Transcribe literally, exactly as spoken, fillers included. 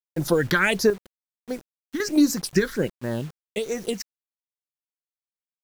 And for a guy to, I mean, his music's different, man. It, it, it's